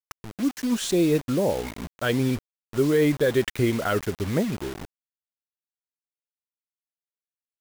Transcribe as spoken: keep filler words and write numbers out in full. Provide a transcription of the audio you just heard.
Would you say it long? I mean, the way that it came out of the mango.